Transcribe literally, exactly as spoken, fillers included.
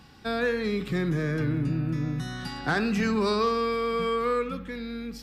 And you were looking